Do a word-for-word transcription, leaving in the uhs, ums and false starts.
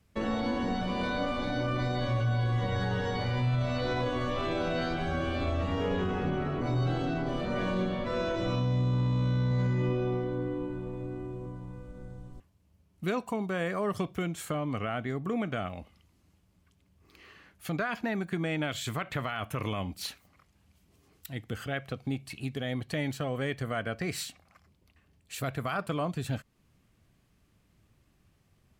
Welkom bij Orgelpunt van Radio Bloemendaal. Vandaag neem ik u mee naar Zwartewaterland. Ik begrijp dat niet iedereen meteen zal weten waar dat is. Zwartewaterland is een